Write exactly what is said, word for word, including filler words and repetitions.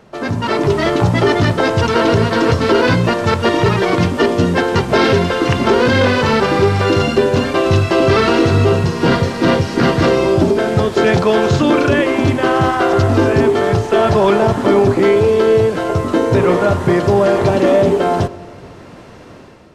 Con su reina de pesado la fue ungir, pero rápido al caer